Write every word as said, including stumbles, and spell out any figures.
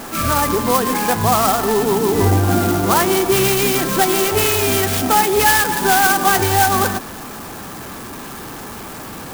За любовь, за пару пойди, заяви, что я заболел.